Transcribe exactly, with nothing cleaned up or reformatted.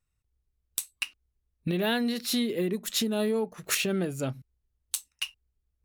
Nirangi ki erikukirayo kukushemeza?